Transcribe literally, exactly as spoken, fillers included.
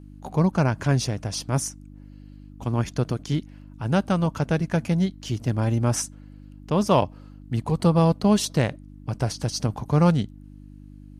心から感謝いたします。このひととき、あなたの語りかけに聞いてまいります。どうぞ、御言葉を通して私たちの心に